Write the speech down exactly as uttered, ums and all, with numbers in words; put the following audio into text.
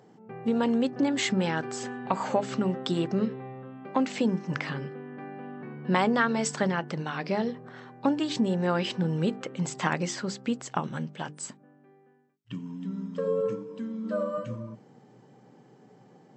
wie man mitten im Schmerz auch Hoffnung geben und finden kann. Mein Name ist Renate Magerl und ich nehme euch nun mit ins Tageshospiz Aumannplatz.